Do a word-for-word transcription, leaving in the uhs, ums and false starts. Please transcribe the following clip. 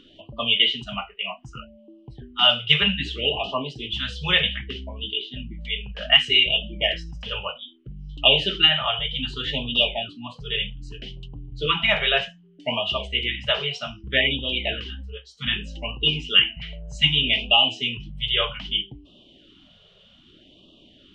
Communications and Marketing Officer. Um, given this role, I promise to ensure smooth and effective communication between the S A and you guys, the student body. I also plan on making the social media accounts more student inclusive. So one thing I've realized from our short stay here is that we have some very, very talented students, from things like singing and dancing to videography.